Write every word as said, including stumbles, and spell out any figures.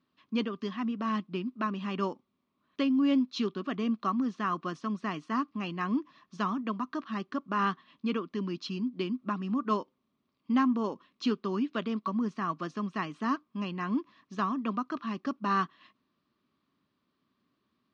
nhiệt độ từ hai mươi ba đến ba mươi hai độ. Tây Nguyên, chiều tối và đêm có mưa rào và dông rải rác, ngày nắng, gió Đông Bắc cấp hai, cấp ba, nhiệt độ từ mười chín đến ba mươi mốt độ. Nam Bộ, chiều tối và đêm có mưa rào và dông rải rác, ngày nắng, gió Đông Bắc cấp hai, cấp ba,